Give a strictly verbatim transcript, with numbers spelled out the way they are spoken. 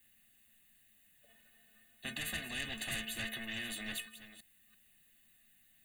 The different label types that can be used in this